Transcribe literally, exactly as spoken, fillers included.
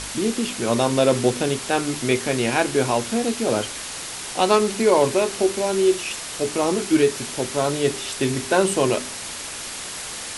Yetişmiyor. Adamlara botanikten mekaniğe her bir halta öğretiyorlar. Adam gidiyor orada toprağını yetiş, toprağını üretip toprağını yetiştirdikten sonra